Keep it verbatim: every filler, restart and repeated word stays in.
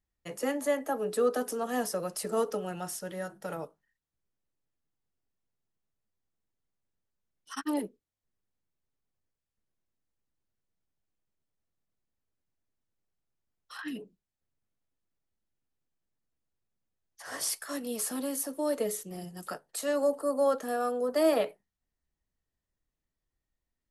え全然多分上達の速さが違うと思います。それやったら。はい。はい。確かに、それすごいですね。なんか、中国語、台湾語で、